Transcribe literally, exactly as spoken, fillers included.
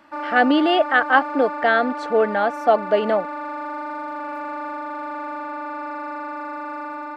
हामीले आआफ्नो काम छोड्न सक्दैनौँ।